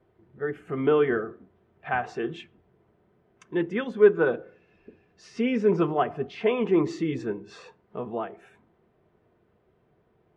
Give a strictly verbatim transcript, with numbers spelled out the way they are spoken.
very familiar passage. And it deals with the seasons of life, the changing seasons of life.